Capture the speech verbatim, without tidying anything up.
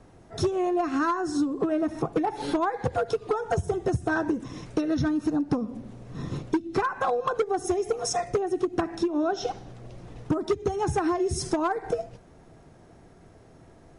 que ele é raso, ou ele é, ele é forte, porque quantas tempestades ele já enfrentou. E cada uma de vocês, tenho certeza que está aqui hoje, porque tem essa raiz forte